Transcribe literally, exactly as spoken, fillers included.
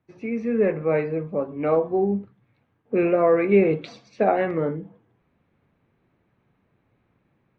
His thesis advisor was Nobel laureate Simon